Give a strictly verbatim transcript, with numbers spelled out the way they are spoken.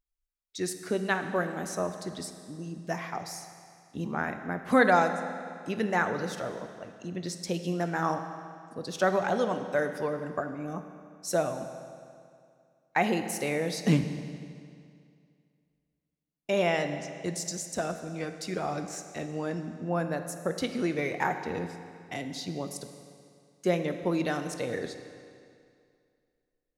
Just could not bring myself to just leave the house. My my poor dogs, even that was a struggle. Like even just taking them out was a struggle. I live on the third floor of an apartment, y'all. So I hate stairs. And it's just tough when you have two dogs and one one that's particularly very active and she wants to dang near pull you down the stairs.